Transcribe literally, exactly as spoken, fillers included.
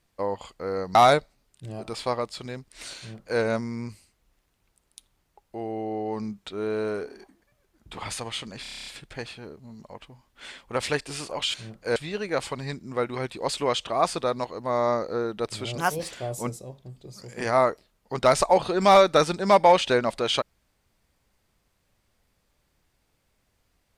auch äh, mal ja. das Fahrrad zu nehmen. Ja. Ähm, und äh, du hast aber schon echt viel Pech mit dem Auto. Oder vielleicht ist es auch ja. äh, schwieriger von hinten, weil du halt die Osloer Straße dann noch immer äh, dazwischen ja, hast. Straße und, ist auch noch das so ja, und da ist auch immer, da sind immer Baustellen auf der Scheibe.